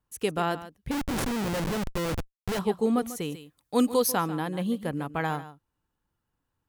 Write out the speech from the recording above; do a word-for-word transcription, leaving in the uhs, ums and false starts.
اس کے بعد پھر کسی منظم فوج یا حکومت سے ان کو سامنا نہیں کرنا پڑا۔